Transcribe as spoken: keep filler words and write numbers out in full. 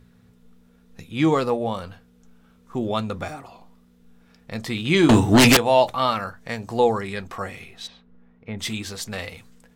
that you are the one who won the battle. And to you we give all honor and glory and praise. In Jesus' name.